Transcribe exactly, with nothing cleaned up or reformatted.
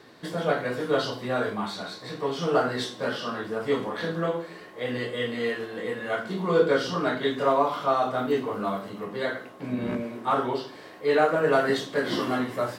Esta es la creación de la sociedad de masas, es el proceso de la despersonalización. Por ejemplo, en el, en el, en el artículo de persona que él trabaja también con la enciclopedia mmm, Argos, él habla de la despersonalización